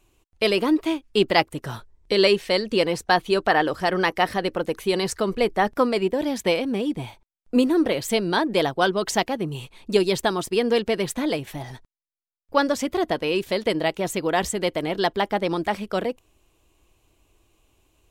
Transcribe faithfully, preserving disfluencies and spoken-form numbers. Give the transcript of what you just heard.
Elegante y práctico. El Eiffel tiene espacio para alojar una caja de protecciones completa con medidores de M I D. Mi nombre es Emma de la Wallbox Academy y hoy estamos viendo el pedestal Eiffel. Cuando se trata de Eiffel tendrá que asegurarse de tener la placa de montaje correcta